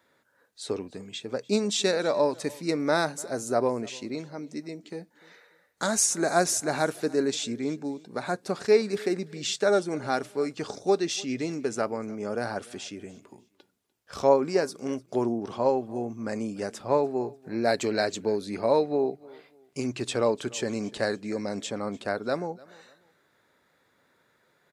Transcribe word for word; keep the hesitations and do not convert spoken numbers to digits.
سروده میشه. و این شعر عاطفی محض از زبان شیرین هم دیدیم که اصل اصل حرف دل شیرین بود و حتی خیلی خیلی بیشتر از اون حرفایی که خود شیرین به زبان میاره حرف شیرین بود، خالی از اون غرورها و منیتها و لج و لجبازیها و این که چرا تو چنین کردی و من چنان کردم و